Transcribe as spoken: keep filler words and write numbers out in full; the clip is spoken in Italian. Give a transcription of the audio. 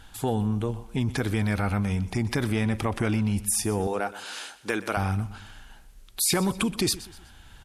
fondo, interviene raramente, interviene proprio all'inizio ora del brano. Siamo tutti